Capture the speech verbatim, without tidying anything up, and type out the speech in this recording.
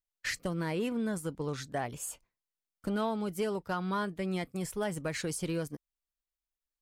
что наивно заблуждались. К новому делу команда не отнеслась с большой серьезностью.